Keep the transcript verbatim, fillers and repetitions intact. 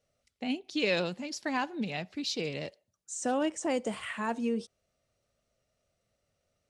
Thank you. Thanks for having me. I appreciate it. So excited to have you here.